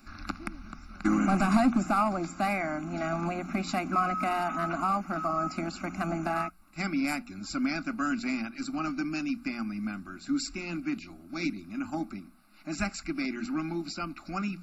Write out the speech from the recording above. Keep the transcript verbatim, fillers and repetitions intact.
Well, the hope is always there, you know, and we appreciate Monica and all her volunteers for coming back. Tammy Atkins, Samantha Burns' aunt, is one of the many family members who stand vigil, waiting and hoping, as excavators remove some twenty